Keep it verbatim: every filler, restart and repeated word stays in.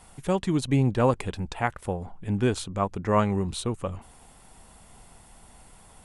He felt he was being delicate and tactful in this about the drawing-room sofa.